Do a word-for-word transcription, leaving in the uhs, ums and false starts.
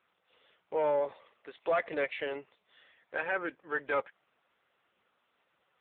well, this black connection, I have it rigged up